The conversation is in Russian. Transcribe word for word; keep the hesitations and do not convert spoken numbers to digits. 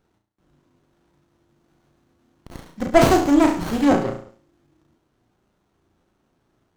Да пошел ты нахуй, Серега!